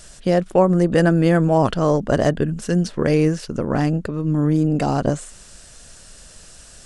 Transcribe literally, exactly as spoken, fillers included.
He had formerly been a mere mortal, but had been since raised to the rank of a marine goddess.